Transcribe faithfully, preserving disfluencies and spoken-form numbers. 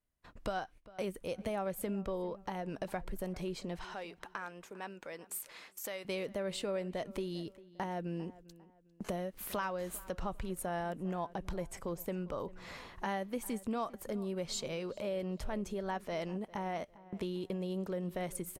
but is it, they are a symbol um, of representation of hope and remembrance. So they're, they're assuring that the um, the flowers, the poppies, are not a political symbol. Uh, this is not a new issue. In twenty eleven, uh, the in the England versus